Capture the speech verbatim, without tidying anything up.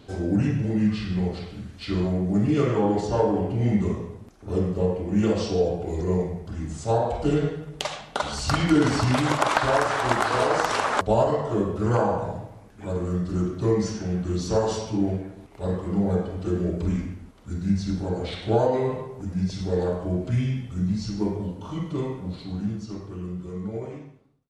Unii bunicii noștri, ce România ne-a lăsat rotundă, în datoria să o apărăm prin fapte, zi de zi, ceas pe ceas, parcă graba care ne îndreptăm spre un dezastru, parcă nu mai putem opri. Gândiți-vă la școală, gândiți-vă la copii, gândiți-vă cu câtă ușurință pe lângă noi.